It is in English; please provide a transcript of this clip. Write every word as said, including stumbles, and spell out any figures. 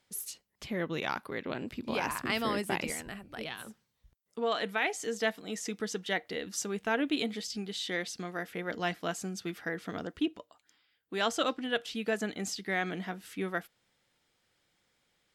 It's terribly awkward when people yeah, ask me I'm for always advice. A deer in the headlights. Yeah. Well, advice is definitely super subjective, so we thought it would be interesting to share some of our favorite life lessons we've heard from other people. We also opened it up to you guys on Instagram and have a few of our